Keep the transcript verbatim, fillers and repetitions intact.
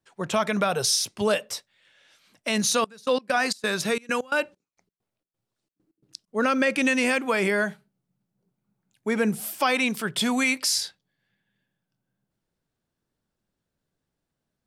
We're talking about a split. And so this old guy says, hey, you know what? We're not making any headway here. We've been fighting for two weeks.